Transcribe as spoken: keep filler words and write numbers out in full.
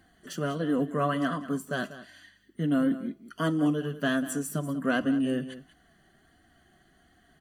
sexuality or growing up was that, you know, unwanted advances, someone grabbing you.